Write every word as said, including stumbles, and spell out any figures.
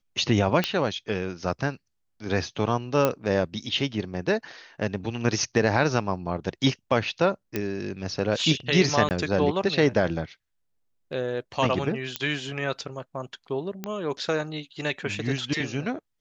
İşte yavaş yavaş e, zaten restoranda veya bir işe girmede hani bunun riskleri her zaman vardır. İlk başta e, mesela ilk bir Şey sene mantıklı olur özellikle mu şey yani? derler. Ee, Ne paramın gibi? yüzde yüzünü yatırmak mantıklı olur mu? Yoksa yani yine köşede Yüzde tutayım mı? yüzünü